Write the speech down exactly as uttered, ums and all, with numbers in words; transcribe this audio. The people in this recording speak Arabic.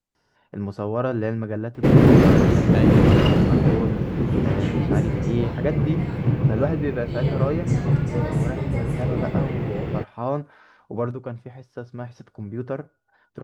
المصورة اللي هي المجلات المصورة زي كرتون، آه، مش عارف ايه الحاجات دي. فالواحد بيبقى ساعتها رايح آه، ورايح المكتبة بقى وفرحان. وبرضه كان في حصة اسمها حصة كمبيوتر،